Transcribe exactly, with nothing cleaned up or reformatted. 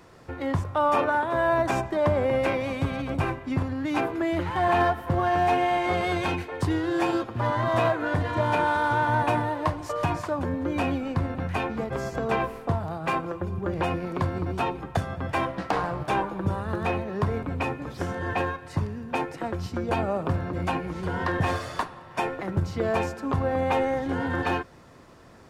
Is all I stay, you leave me halfway to paradise, so near yet so far away. I want my lips to touch your lips, and just when